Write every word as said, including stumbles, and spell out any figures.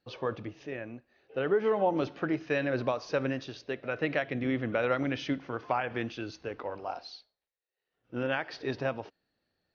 for it to be thin. The original one was pretty thin. It was about seven inches thick, but I think I can do even better. I'm going to shoot for five inches thick or less. And the next is to have a